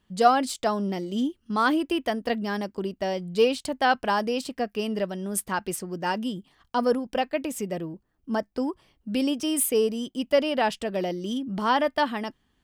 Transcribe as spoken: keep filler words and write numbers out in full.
George ಟೌನ್‌ನಲ್ಲಿ ಮಾಹಿತಿ ತಂತ್ರಜ್ಞಾನ ಕುರಿತ ಜೇಷ್ಠತಾ ಪ್ರಾದೇಶಿಕ ಕೇಂದ್ರವನ್ನು ಸ್ಥಾಪಿಸುವುದಾಗಿ ಅವರು ಪ್ರಕಟಿಸಿದರು ಮತ್ತು ಬಿಲಿಜಿ ಸೇರಿ ಇತರೆ ರಾಷ್ಟ್ರಗಳಲ್ಲಿ ಭಾರತ ಹಣ